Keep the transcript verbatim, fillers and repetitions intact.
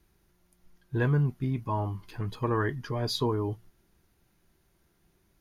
Lemon bee balm can tolerate dry soil.